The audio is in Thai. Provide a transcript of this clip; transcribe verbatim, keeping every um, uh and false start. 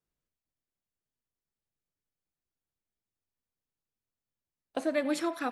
แสดงว่าชอบคา